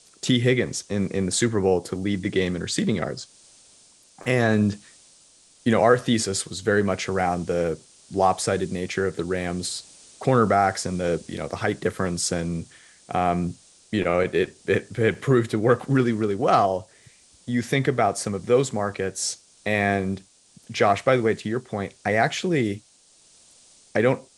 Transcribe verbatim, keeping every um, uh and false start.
T. Higgins in, in the Super Bowl to lead the game in receiving yards. And, you know, our thesis was very much around the lopsided nature of the Rams cornerbacks and the, you know, the height difference. And, um, you know, it, it, it, it proved to work really, really well. You think about some of those markets, and Josh, by the way, to your point, I actually, I don't